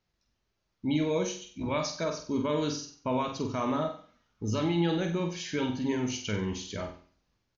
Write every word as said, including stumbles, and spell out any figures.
Miłość i łaska spływały z pałacu Hana, zamienionego w świątynię szczęścia.